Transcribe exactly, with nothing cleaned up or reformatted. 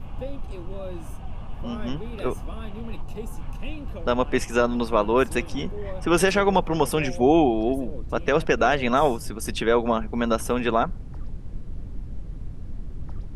think it was Uhum. Dar uma pesquisada nos valores aqui. Se você achar alguma promoção de voo ou até hospedagem lá, ou se você tiver alguma recomendação de lá,